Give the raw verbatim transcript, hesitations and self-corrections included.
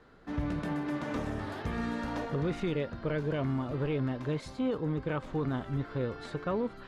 В эфире программа «Время гостей». У микрофона Михаил Соколов.